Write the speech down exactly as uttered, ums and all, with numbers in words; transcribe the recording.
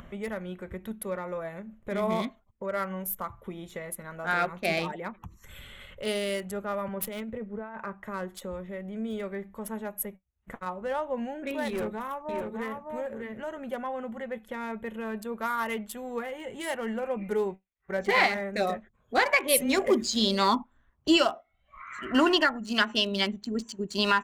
migliore amico che tuttora lo è, però Mhm. ora non sta qui, cioè se n'è andato Ah, in ok. Alta Italia. E giocavamo sempre pure a calcio, cioè dimmi io che cosa ci azzeccavo, però Pure comunque io, giocavo, io. pure, pure- loro mi chiamavano pure per, chia- per giocare giù, e io, io ero il loro bro Certo, praticamente. guarda che Sì. mio cugino, io, l'unica cugina femmina di tutti questi cugini maschi